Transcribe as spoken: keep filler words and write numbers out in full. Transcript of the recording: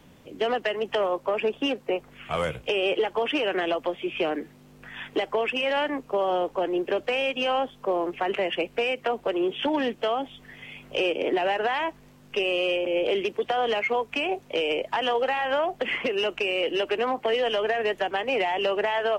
Yo me permito corregirte. A ver. Eh, la corrieron a la oposición. La corrieron con, con improperios, con falta de respeto, con insultos. Eh, la verdad que el diputado Larroque eh, ha logrado lo que lo que no hemos podido lograr de otra manera. Ha logrado